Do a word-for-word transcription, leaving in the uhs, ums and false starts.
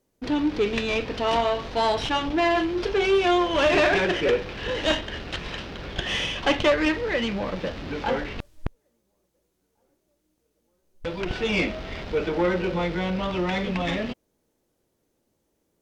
Tum timmy apatow, false young man to be aware. That's it. I can't remember any more of it. The first. I was singing, but the words of my grandmother rang in my head.